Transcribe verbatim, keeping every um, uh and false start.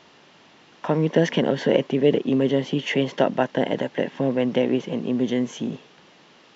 commuters can also activate the Emergency Train Stop button at the platform when there is an emergency